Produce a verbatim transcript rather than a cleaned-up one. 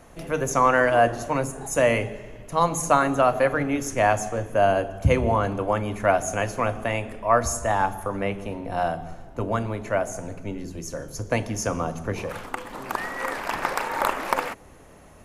For this honor, I uh, just want to say, Tom signs off every newscast with uh, K one, the one you trust, and I just want to thank our staff for making uh, the one we trust in the communities we serve. So thank you so much. Appreciate it.